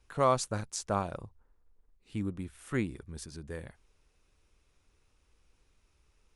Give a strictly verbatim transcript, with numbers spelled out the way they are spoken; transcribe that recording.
Cross that stile, he would be free of Missus Adair.